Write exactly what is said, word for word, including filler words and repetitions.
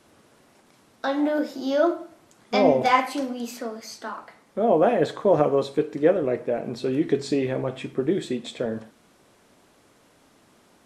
under here, and oh. that's your resource stock. Oh, that is cool how those fit together like that, and so you could see how much you produce each turn.